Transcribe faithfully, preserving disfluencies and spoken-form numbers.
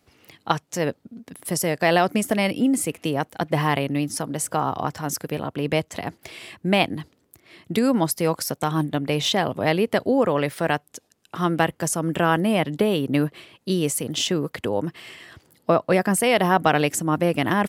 att försöka, eller åtminstone en insikt i att, att det här är nu inte som det ska och att han skulle vilja bli bättre. Men du måste ju också ta hand om dig själv och jag är lite orolig för att han verkar som drar ner dig nu i sin sjukdom. Och, och jag kan säga det här bara liksom av egen erfarenhet